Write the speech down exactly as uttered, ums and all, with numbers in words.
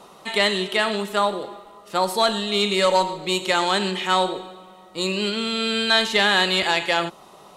الكوثر فصل لربك وانحر إن شانئك